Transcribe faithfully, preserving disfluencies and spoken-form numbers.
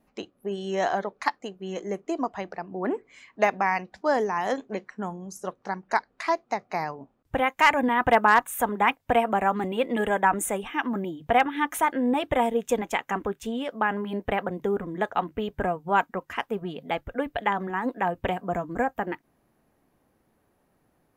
ติวีรกติวีเล็กที่มาภัยประมุนแต่บานทั่วหลายเด็กหนงสกตรำกะแค่แต่แก้วประกาศนาประบาดสำนักประบรมนิตนุรดมไซฮมุนีประมหักษัตริย์ในประริจนจักรกัมพูชีบานมีนประบรรทุรุมเล็กอัมพีประวัติรกติวีได้ด้วยประดามล้างโดยประบรมรัตนะ